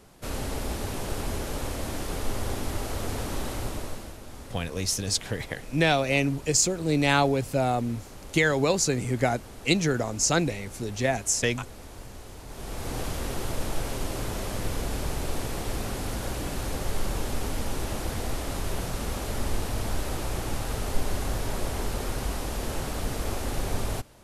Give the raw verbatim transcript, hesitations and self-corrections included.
Point, at least in his career. No, and it's certainly now with um, Garrett Wilson, who got injured on Sunday for the Jets. Big.